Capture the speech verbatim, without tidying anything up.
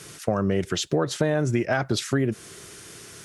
platform made for sports fans. The app is free to